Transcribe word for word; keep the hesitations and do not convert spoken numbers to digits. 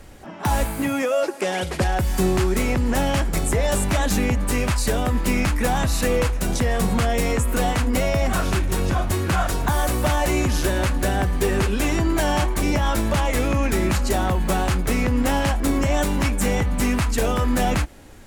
От Нью-Йорка до Турина, где, скажи, девчонки краше, чем в моей стране. От Парижа до Берлина я пою лишь чао бамбина. Нет нигде девчонок